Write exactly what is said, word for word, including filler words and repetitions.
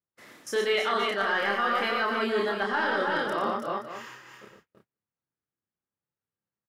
Så det är alltid det här, ja, okej, okay, jag har ljuden det här rummet då.